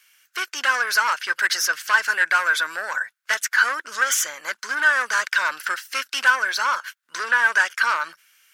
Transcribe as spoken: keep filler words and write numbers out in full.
fifty dollars off your purchase of five hundred dollars or more. That's code LISTEN at Blue Nile dot com for fifty dollars off. Blue Nile dot com,